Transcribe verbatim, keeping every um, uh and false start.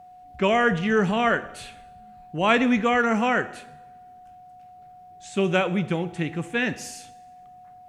Guard your heart. Why do we guard our heart? So that we don't take offense.